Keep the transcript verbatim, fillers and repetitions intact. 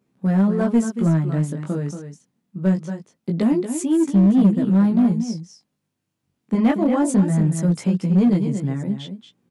Well, love is blind, I suppose, but it don't seem to me that mine is. There never was a man so taken in at his marriage.